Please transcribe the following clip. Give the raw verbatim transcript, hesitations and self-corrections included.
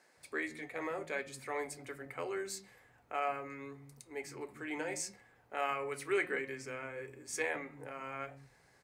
sprays can come out. I just throw in some different colors, um, makes it look pretty nice. Uh, what's really great is uh, Sam uh,